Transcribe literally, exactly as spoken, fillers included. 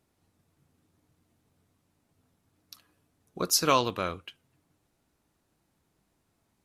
What's it all about?